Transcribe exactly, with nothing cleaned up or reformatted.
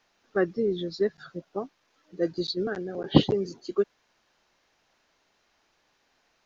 Padiri Joseph Répand Ndagijimana washinze ikigo